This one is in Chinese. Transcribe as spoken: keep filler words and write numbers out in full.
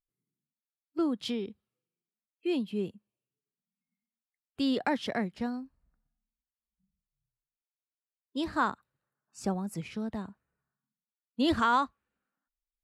录制韵韵第二十二章。你好，小王子说道。你好。